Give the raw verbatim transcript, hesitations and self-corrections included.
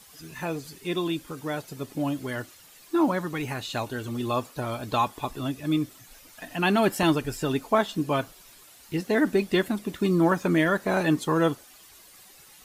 has Italy progressed to the point where, no, everybody has shelters and we love to adopt puppies? Like, I mean, and I know it sounds like a silly question, but is there a big difference between North America and sort of